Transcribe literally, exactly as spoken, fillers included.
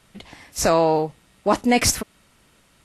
So what next?